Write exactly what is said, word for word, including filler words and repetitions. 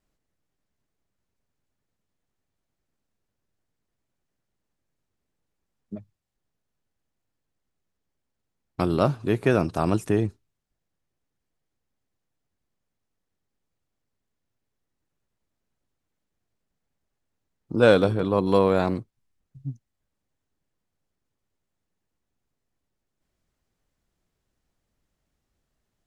الله، ليه كده؟ انت عملت ايه؟ لا اله الا الله يا عم.